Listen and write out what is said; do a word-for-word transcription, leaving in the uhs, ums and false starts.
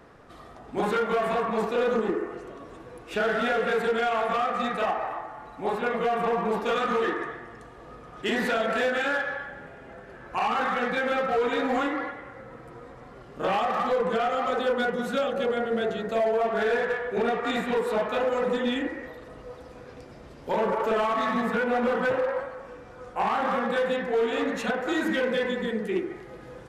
मुस्लिम conference मुस्तरद हुई, शर्की हल्के से मैं आजाद जीता, मुस्लिम कॉन्फ्रेंस मुस्तरद हुई। इस हल्के में आठ घंटे में पोलिंग हुई, रात को ग्यारह बजे मैं दूसरे हल्के में भी मैं जीता हुआ, मेरे उनतीस सौ सत्तर वोट की लीड और तरावी दूसरे नंबर पे। आठ घंटे की पोलिंग, छत्तीस घंटे की गिनती।